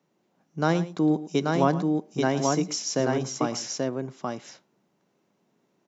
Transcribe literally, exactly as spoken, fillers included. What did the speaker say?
nine two eight one nine six seven five seven five.